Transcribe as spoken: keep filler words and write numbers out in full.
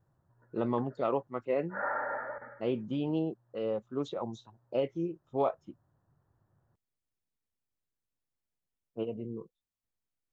لما ممكن اروح مكان هيديني آه، فلوسي او مستحقاتي في وقتي. هي دي النقطة.